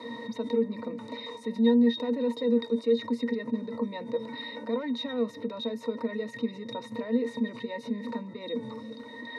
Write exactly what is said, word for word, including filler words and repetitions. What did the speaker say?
сотрудникам. Соединенные Штаты расследуют утечку секретных документов. Король Чарльз продолжает свой королевский визит в Австралии с мероприятиями в Канберре.